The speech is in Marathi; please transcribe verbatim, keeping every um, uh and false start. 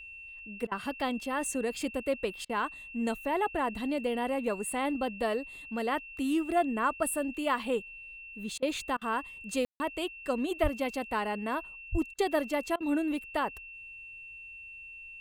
ग्राहकांच्या सुरक्षिततेपेक्षा नफ्याला प्राधान्य देणाऱ्या व्यवसायांबद्दल मला तीव्र नापसंती आहे, विशेषतः जेव्हा ते कमी दर्जाच्या तारांना उच्च दर्जाच्या म्हणून विकतात.